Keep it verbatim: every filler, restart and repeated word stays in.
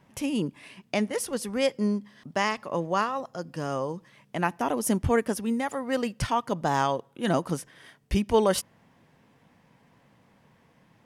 And this was written back a while ago, and I thought it was important because we never really talk about, you know, because people are